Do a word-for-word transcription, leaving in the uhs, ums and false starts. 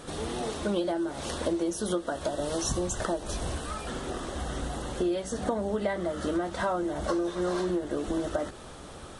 ungela mali and then sizobhadala ngesinye isikhathi. Yes, siphonga ukulanda nje emathawuni akho lokunye lokunye but